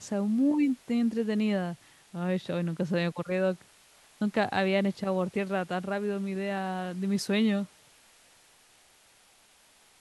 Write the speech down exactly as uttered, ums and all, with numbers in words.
O sea, muy ent entretenida. Ay, yo nunca se me había ocurrido, nunca habían echado por tierra tan rápido mi idea de mi sueño.